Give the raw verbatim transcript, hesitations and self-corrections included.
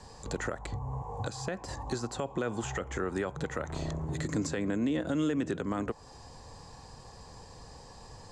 Octatrack. A set is the top level structure of the Octatrack. It can contain a near unlimited amount of